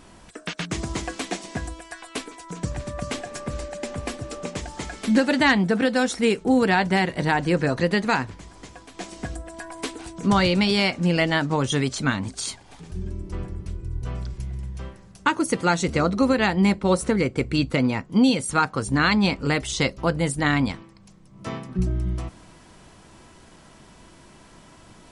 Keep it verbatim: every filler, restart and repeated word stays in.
Dobar dan, dobrodošli u Radar Radio Beograda dva. Moje ime je Milena Božović-Manić. Ako se plašite odgovora, ne postavljajte pitanja. Nije svako znanje lepše od neznanja.